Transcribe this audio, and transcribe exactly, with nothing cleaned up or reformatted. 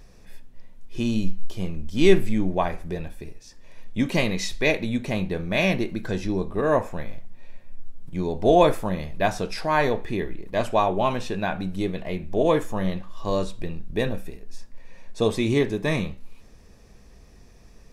He can give you wife benefits. You can't expect it. You can't demand it because you're a girlfriend. You're a boyfriend. That's a trial period. That's why a woman should not be given a boyfriend husband benefits. So see, here's the thing.